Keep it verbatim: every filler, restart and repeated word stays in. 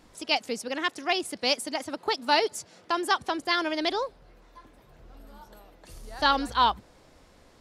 to get through. So we're going to have to race a bit. So let's have a quick vote. Thumbs up, thumbs down, or in the middle? Thumbs up.